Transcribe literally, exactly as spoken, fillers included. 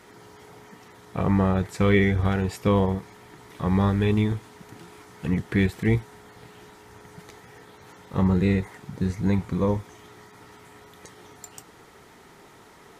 I'm gonna tell you how to install a mod menu on your P S three. I'm gonna leave this link below.